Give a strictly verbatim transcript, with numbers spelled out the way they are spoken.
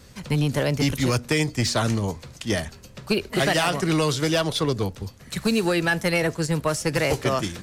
negli interventi. I più attenti sanno chi è. Quindi, agli parliamo... altri lo svegliamo solo dopo. Quindi vuoi mantenere così un po' segreto?